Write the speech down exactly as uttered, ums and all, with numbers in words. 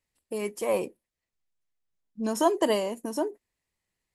Eh, che, no son tres, no son.